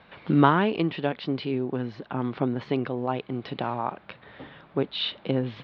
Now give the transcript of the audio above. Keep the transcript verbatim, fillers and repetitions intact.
My introduction to you was um, from the single Light into Dark, which is